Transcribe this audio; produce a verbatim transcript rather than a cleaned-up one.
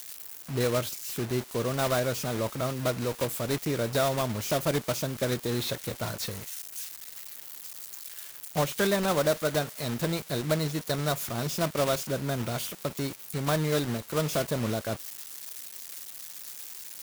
બે વર્ષ સુધી કોરોના વાયરસના લોકડાઉન બાદ લોકો ફરીથી રજાઓમાં મુસાફરી પસંદ કરે તેવી શક્યતા છે. ઓસ્ટ્રેલિયાના વડાપ્રધાન એન્થની એલ્બનીઝી તેમના ફ્રાન્સના પ્રવાસ દરમિયાન રાષ્ટ્રપતિ ઇમાન્યુએલ મેક્રોન સાથે મુલાકાત